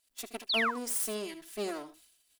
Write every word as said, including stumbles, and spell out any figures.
She could only see and feel